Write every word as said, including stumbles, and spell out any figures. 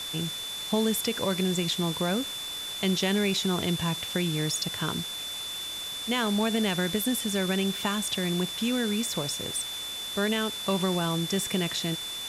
holistic organizational growth, and generational impact for years to come. Now, more than ever, businesses are running faster and with fewer resources. Burnout, overwhelm, disconnection,